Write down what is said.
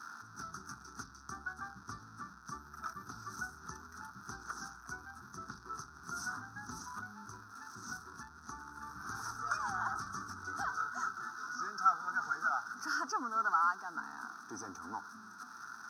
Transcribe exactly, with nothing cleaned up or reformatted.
时间差不多该回去了。抓这么多的娃娃干嘛呀？兑现承诺。